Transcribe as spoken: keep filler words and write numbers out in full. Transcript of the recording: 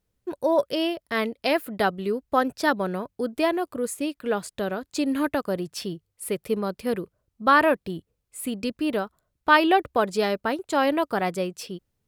ଏମ୍‌ଓଏ and ଏଫ୍‌ଡବ୍ଲ୍ୟୁ ପଞ୍ଚାବନ ଉଦ୍ୟାନ କୃଷି କ୍ଲଷ୍ଟର ଚିହ୍ନଟ କରିଛି, ସେଥିମଧ୍ୟରୁ ବାରଟି ସିଡିପିର ପାଇଲଟ ପର୍ଯ୍ୟାୟ ପାଇଁ ଚୟନ କରାଯାଇଛି ।